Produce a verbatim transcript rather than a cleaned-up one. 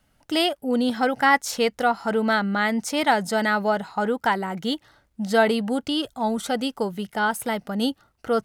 ले उनीहरूका क्षेत्रहरूमा मान्छे र जनावरहरूका लागि जडीबुटी औषधिको विकासलाई पनि प्रोत्साहित गर्यो।